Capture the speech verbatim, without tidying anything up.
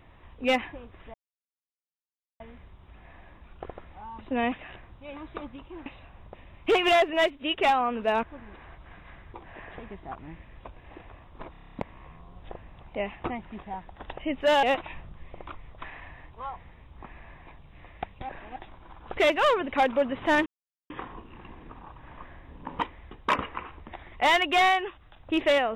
Yeah. Um, it's nice. Yeah, you'll see a decal. It even has a nice decal on the back. Take this out, man. Yeah. Nice decal. It's uh. Well. Okay, go over the cardboard this time. And again, he fails.